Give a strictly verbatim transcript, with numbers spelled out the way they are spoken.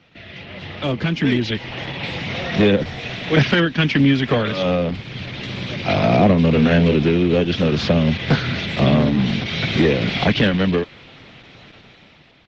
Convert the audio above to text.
Oh, country music. Yeah. What's your favorite country music artist? Uh, I don't know the name of the dude. I just know the song. um, yeah, I can't remember.